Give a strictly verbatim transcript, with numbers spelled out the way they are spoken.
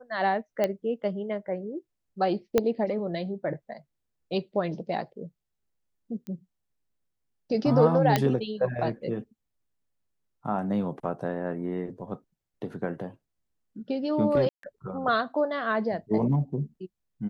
को नाराज करके कहीं ना कहीं वाइफ के लिए खड़े होना ही पड़ता है एक पॉइंट पे आके। क्योंकि हाँ दोनों मुझे राजी नहीं लगता हो है पाते। कि हाँ नहीं हो पाता है यार, ये बहुत डिफिकल्ट है। क्योंकि वो क्योंकि एक अ, माँ को ना आ जाता है दोनों को हम्म,